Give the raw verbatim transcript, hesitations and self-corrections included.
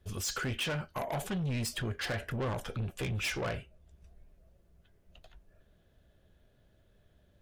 This creature are often used to attract wealth in Feng Shui.